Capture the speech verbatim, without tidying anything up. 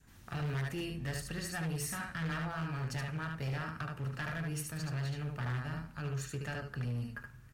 Al matí, després de missa, anava amb el germà Pere a portar revistes a la gent operada a l'Hospital Clínic.